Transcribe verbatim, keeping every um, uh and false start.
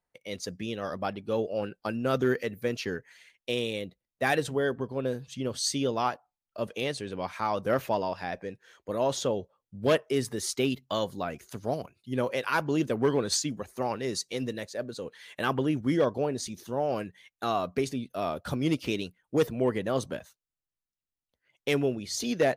and Sabine are about to go on another adventure. And that is where we're going to, you know, see a lot of answers about how their fallout happened, but also what is the state of like Thrawn, you know, and I believe that we're going to see where Thrawn is in the next episode. And I believe we are going to see Thrawn uh, basically uh, communicating with Morgan Elsbeth. And when we see that,